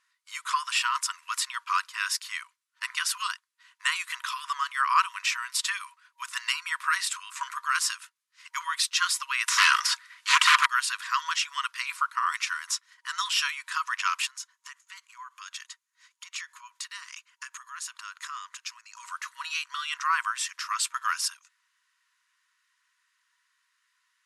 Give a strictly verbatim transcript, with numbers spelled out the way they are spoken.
You call the shots on what's in your podcast queue. And guess what? Now you can call them on your auto insurance, too, with the Name Your Price tool from Progressive. It works just the way it sounds. You tell Progressive how much you want to pay for car insurance, and they'll show you coverage options that fit your budget. Get your quote today at Progressive dot com to join the over twenty-eight million drivers who trust Progressive.